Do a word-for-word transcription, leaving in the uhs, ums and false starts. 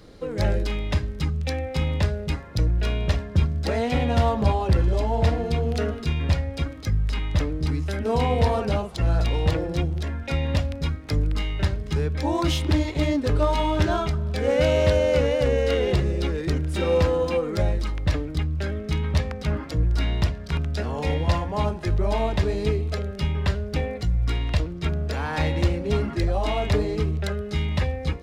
When I'm all alone, with no one of my own, they push me in the corner. Yeah, it's alright. Now I'm on the Broadway, riding in the hallway.